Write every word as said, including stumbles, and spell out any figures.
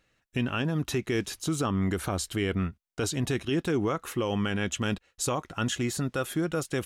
in einem Ticket zusammengefasst werden. Das integrierte Workflow-Management sorgt anschließend dafür, dass der